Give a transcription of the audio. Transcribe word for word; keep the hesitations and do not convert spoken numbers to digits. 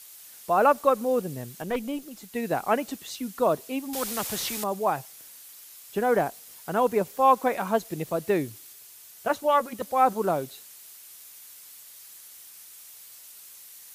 But I love God more than them, and they need me to do that. I need to pursue God even more than I pursue my wife. Do you know that? And I will be a far greater husband if I do. That's why I read the Bible loads.